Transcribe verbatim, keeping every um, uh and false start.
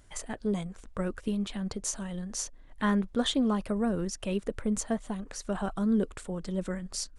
at length broke the enchanted silence, and, blushing like a rose, gave the prince her thanks for her unlooked-for deliverance.